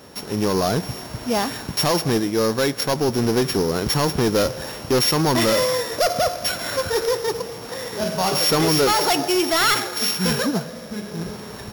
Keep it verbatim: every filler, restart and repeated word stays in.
in your life yeah. tells me that you're a very troubled individual, and it tells me that you're someone that... someone that... It smells like Duzak!